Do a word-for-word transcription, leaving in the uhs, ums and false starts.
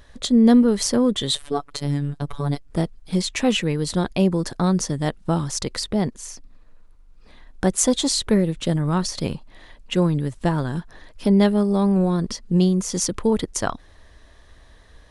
Such a number of soldiers flocked to him upon it that his treasury was not able to answer that vast expense. But such a spirit of generosity, joined with valor, can never long want means to support itself.